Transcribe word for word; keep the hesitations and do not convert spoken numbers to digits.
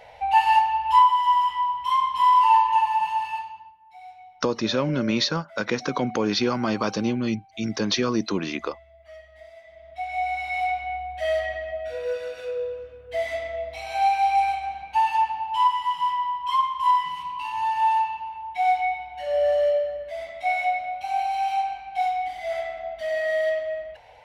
Tot i ser una missa, aquesta composició mai va tenir una intenció litúrgica.